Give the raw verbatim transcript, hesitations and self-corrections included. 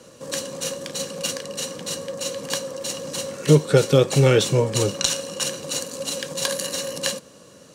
Look at that nice movement.